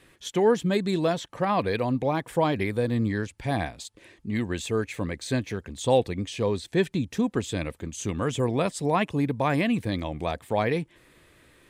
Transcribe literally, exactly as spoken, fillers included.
Stores may be less crowded on Black Friday than in years past. New research from Accenture Consulting shows fifty-two percent of consumers are less likely to buy anything on Black Friday.